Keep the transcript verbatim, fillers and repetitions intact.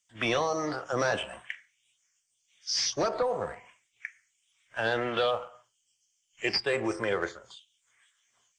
beyond imagining, swept over me. And uh, it stayed with me ever since.